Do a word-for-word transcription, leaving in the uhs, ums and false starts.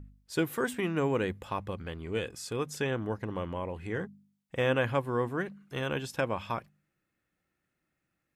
So first we need to know what a pop-up menu is. So let's say I'm working on my model here, and I hover over it, and I just have a hot